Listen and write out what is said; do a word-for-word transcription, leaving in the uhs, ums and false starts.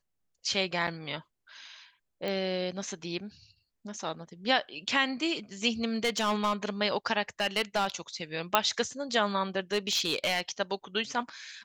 şey gelmiyor. Ee, nasıl diyeyim? Nasıl anlatayım? Ya kendi zihnimde canlandırmayı, o karakterleri daha çok seviyorum. Başkasının canlandırdığı bir şeyi eğer kitap okuduysam